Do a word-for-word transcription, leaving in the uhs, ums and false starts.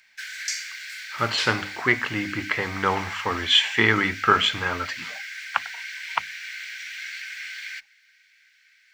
Hudson quickly became known for his fiery personality.